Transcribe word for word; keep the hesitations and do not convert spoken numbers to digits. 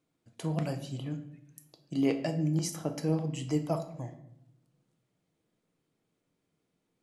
Tour-la-Ville, il est administrateur du département.